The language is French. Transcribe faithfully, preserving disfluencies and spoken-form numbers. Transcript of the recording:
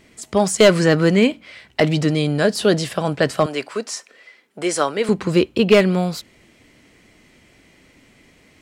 Pensez à vous abonner, à lui donner une note sur les différentes plateformes d'écoute. Désormais, vous pouvez également